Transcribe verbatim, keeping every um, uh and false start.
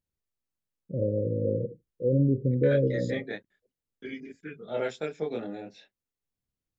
Ee, onun dışında Evet, yani kesinlikle. Bilgisiz araçlar çok önemli. Evet.